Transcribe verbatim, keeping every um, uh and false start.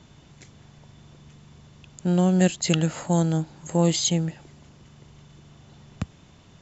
номер телефона восемь